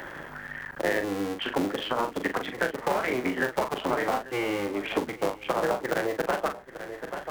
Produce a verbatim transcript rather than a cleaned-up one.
ehm, siccome che sono tutti precipitati fuori, i vigili del fuoco sono arrivati subito, sono arrivati veramente presto.